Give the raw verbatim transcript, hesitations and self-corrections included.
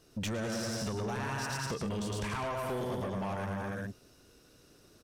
dress the last but most powerful of our modern